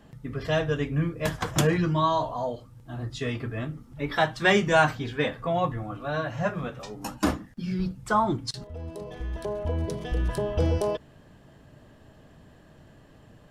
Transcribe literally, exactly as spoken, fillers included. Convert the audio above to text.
Je begrijpt dat ik nu echt helemaal al aan het shaken ben. Ik ga twee dagjes weg. Kom op jongens, waar hebben we het over? Irritant.